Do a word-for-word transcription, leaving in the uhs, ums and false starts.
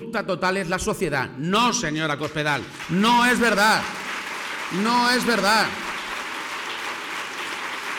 total es la sociedad. No, señora Cospedal, no es verdad. No es verdad.